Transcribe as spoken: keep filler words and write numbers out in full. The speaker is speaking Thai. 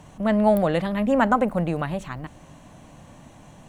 มันงงหมดเลยทั้งๆที่มันต้องเป็นคนดีลมาให้ฉันอะ